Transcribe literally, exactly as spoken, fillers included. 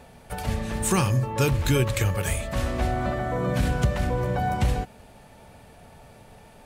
From The Good Company.